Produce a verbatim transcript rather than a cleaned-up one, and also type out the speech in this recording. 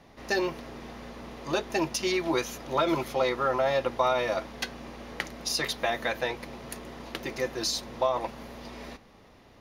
Lipton, Lipton tea with lemon flavor, and I had to buy a six pack, I think, to get this bottle.